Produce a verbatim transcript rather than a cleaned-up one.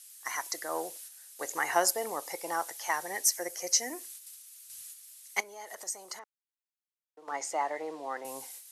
I have to go with my husband. We're picking out the cabinets for the kitchen. And yet, at the same time, my Saturday morning